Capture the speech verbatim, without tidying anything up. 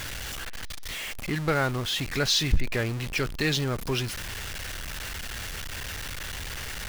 Il brano si classifica in diciottesima posizione